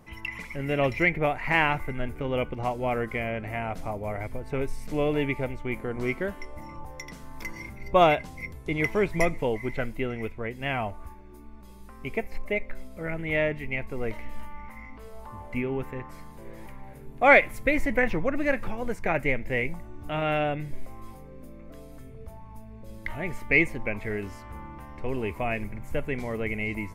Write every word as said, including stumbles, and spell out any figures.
and then I'll drink about half and then fill it up with hot water again, half hot water, half hot. So it slowly becomes weaker and weaker. But in your first mugful, which I'm dealing with right now, it gets thick around the edge and you have to like deal with it. Alright, Space Adventure. What are we gonna call this goddamn thing? Um, I think Space Adventure is totally fine, but it's definitely more like an eighties